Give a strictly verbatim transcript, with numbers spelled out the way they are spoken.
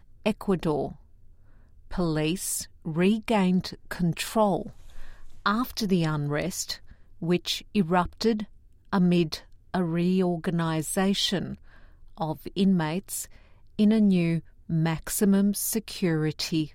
Ecuador. Police regained control after the unrest, which erupted amid a reorganisation of inmates in a new maximum security